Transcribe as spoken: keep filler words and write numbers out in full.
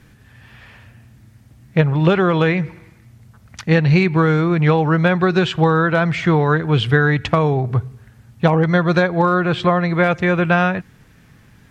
And literally, in Hebrew, and you'll remember this word, I'm sure, it was very tob. Y'all remember that word us learning about the other night?